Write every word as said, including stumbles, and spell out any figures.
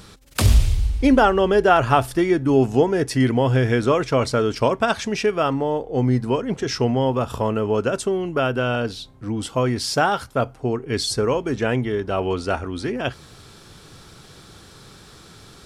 این برنامه در هفته دوم تیر ماه هزار و چهارصد و چهار پخش میشه و ما امیدواریم که شما و خانوادتون بعد از روزهای سخت و پر اضطراب جنگ دوازده روزه اخیر